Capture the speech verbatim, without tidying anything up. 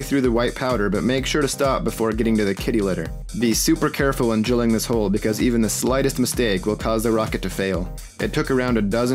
through the white powder, but make sure to stop before getting to the kitty litter. Be super careful when drilling this hole because even the slightest mistake will cause the rocket to fail. It took around a dozen